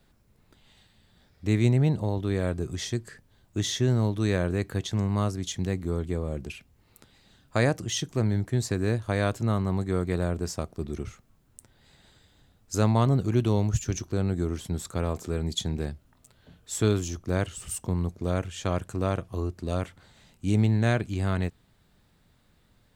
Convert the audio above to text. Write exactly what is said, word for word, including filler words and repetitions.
Devinimin olduğu yerde ışık, ışığın olduğu yerde kaçınılmaz biçimde gölge vardır. Hayat ışıkla mümkünse de hayatın anlamı gölgelerde saklı durur. Zamanın ölü doğmuş çocuklarını görürsünüz karaltıların içinde. Sözcükler, suskunluklar, şarkılar, ağıtlar, yeminler, ihanet.